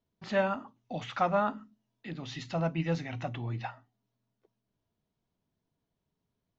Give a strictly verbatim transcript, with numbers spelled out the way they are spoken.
Erretzea hozkada edo ziztada bidez gertatu ohi da.